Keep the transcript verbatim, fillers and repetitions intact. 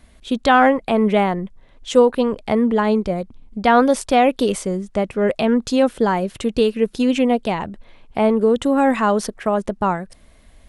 She turned and ran, choking and blinded, down the staircases that were empty of life to take refuge in a cab and go to her house across the park.